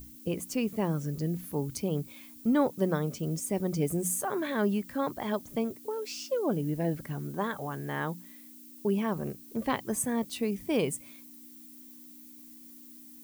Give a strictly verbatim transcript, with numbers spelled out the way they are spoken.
It's two thousand fourteen, not the nineteen seventies, and somehow you can't but help think, well, surely we've overcome that one now. We haven't. In fact, the sad truth is,